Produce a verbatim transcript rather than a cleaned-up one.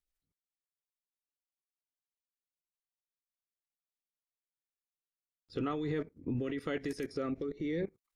So now we have modified this example here.